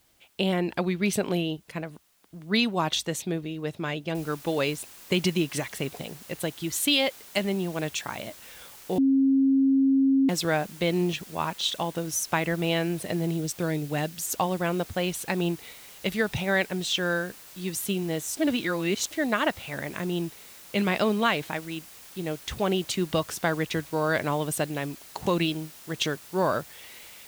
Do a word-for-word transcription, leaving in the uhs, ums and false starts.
And we recently kind of rewatched this movie with my younger boys. They did the exact same thing. It's like you see it and then you want to try it. Or Ezra binge watched all those Spider-Mans and then he was throwing webs all around the place. I mean, if you're a parent, I'm sure you've seen this. Even if you're not a parent, I mean, in my own life, I read, you know, twenty-two books by Richard Rohr, and all of a sudden I'm quoting Richard Rohr.